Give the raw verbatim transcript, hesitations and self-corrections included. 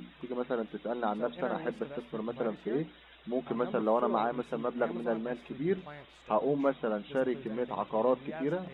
تيجي مثلا تسالني عن نفسي انا احب استثمر مثلا في ايه، ممكن مثلا لو انا معايا مثلا مبلغ من المال كبير هقوم مثلا شاري كميه عقارات كتيره